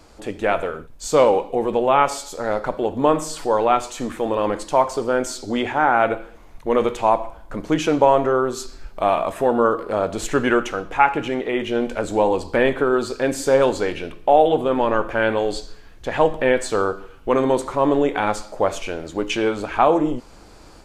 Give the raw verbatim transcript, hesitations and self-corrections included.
together. So over the last uh, couple of months, for our last two Filmonomics Talks events, we had one of the top completion bonders, uh, a former uh, distributor turned packaging agent, as well as bankers and sales agent, all of them on our panels to help answer one of the most commonly asked questions, which is how do you